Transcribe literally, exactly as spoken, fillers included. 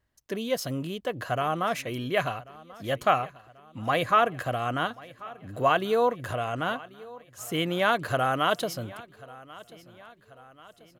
शास्त्रीयसङ्गीतघरानाशैल्यः यथा मैहार्घराना, ग्वालियोर्घराना, सेनियाघराना च सन्ति।